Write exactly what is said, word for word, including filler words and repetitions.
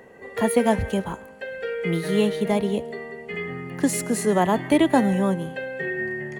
風が吹けば右へ左へクスクス笑ってるかのように